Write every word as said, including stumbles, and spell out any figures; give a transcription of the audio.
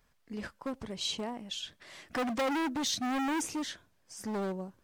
Легко прощаешь, когда любишь, не мыслишь слова.